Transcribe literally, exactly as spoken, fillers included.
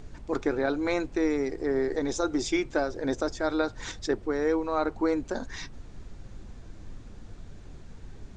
porque realmente eh, en estas visitas, en estas charlas, se puede uno dar cuenta